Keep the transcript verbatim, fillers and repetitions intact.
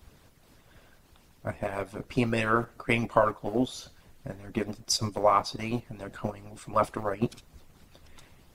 I have a P emitter creating particles, and they're given some velocity, and they're going from left to right.